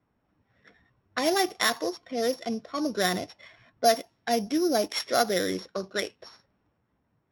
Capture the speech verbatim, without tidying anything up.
I like apples, pears, and pomegranates, but I do like strawberries or grapes.